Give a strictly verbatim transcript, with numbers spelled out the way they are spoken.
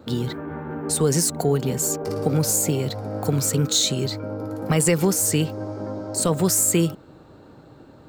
seguir, suas escolhas, como ser, como sentir. Mas é você, só você